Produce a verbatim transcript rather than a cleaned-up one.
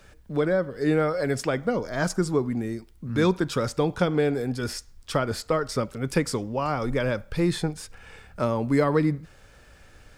whatever, you know, and it's like, no, ask us what we need, mm-hmm. build the trust. Don't come in and just try to start something. It takes a while. You got to have patience. Um, we already